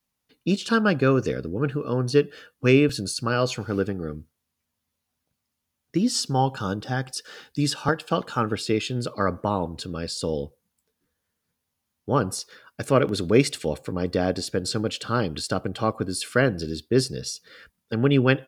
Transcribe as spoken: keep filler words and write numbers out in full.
Each time I go there, the woman who owns it waves and smiles from her living room. These small contacts, these heartfelt conversations are a balm to my soul. Once, I thought it was wasteful for my dad to spend so much time to stop and talk with his friends at his business. And when he went